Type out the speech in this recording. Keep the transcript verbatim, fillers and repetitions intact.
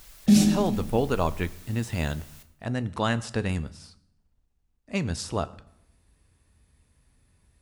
held the folded object in his hand, and then glanced at Amos. Amos slept.